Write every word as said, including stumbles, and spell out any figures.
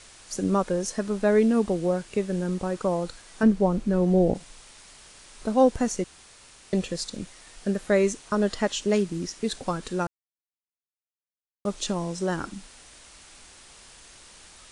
and mothers have a very noble work given them by God, and want no more. The whole passage is interesting, and the phrase unattached ladies is quite delightful. Of Charles Lamb.